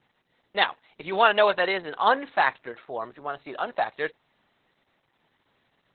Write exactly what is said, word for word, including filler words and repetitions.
Now, if you want to know what that is in unfactored form, if you want to see it unfactored,